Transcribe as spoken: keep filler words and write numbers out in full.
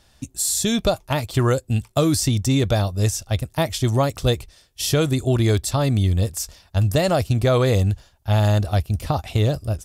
super accurate and O C D about this. I can actually right click, show the audio time units, and then I can go in and I can cut here. Let's